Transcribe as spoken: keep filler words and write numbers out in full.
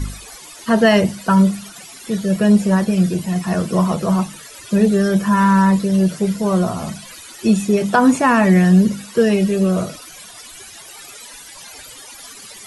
他在当就是跟其他电影比起来他有多好多好，我就觉得他就是突破了一些当下人对这个